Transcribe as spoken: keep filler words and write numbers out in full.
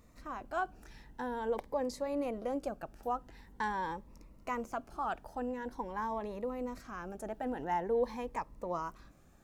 ค่ะก็รบกวนช่วยเน้นเรื่องเกี่ยวกับพวกการซัพพอร์ตคนงานของเราอันนี้ด้วยนะคะมันจะได้เป็นเหมือน value ให้กับตัว